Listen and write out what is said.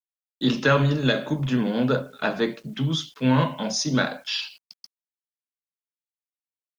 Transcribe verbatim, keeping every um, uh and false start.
Il termine la Coupe du monde avec douze points en six matchs.